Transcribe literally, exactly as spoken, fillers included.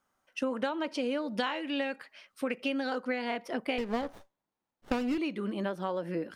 Zorg dan dat je heel duidelijk voor de kinderen ook weer hebt, oké, okay, wat kan jullie doen in dat half uur?